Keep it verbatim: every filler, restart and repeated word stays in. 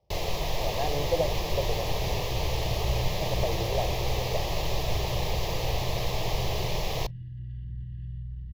หน้านี้ก็ยังเป็นอยู่ถ้าจะไปรู้แหละ